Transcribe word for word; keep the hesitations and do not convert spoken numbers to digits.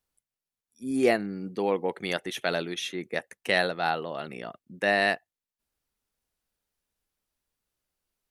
ilyen dolgok miatt is felelősséget kell vállalnia. De